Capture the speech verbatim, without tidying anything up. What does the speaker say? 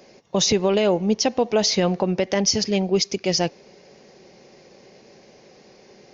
O, si voleu, mitja població amb competències lingüístiques